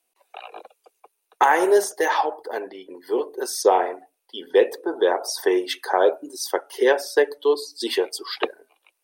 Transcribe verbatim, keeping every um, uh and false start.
Eines der Hauptanliegen wird es sein, die Wettbewerbsfähigkeit des Verkehrssektors sicherzustellen.